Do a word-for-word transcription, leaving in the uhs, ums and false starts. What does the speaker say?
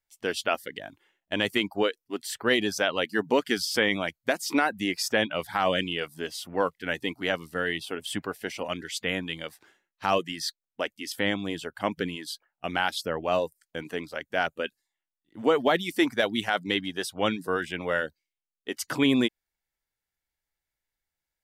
their stuff again. And I think what what's great is that like your book is saying like that's not the extent of how any of this worked. And I think we have a very sort of superficial understanding of how these like these families or companies amass their wealth and things like that. But what, why do you think that we have maybe this one version where it's cleanly